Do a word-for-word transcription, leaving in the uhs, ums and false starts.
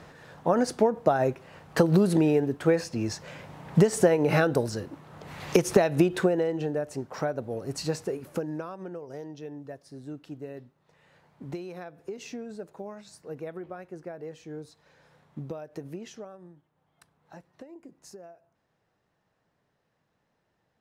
On a sport bike, to lose me in the twisties, this thing handles it. It's that V-twin engine that's incredible. It's just a phenomenal engine that Suzuki did. They have issues, of course, like every bike has got issues, but the V-SRAM, I think it's, uh,